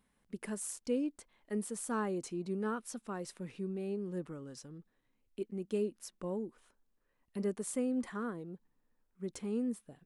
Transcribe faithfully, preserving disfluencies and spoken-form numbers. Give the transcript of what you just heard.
Because state and society do not suffice for humane liberalism, it negates both, and at the same time retains them.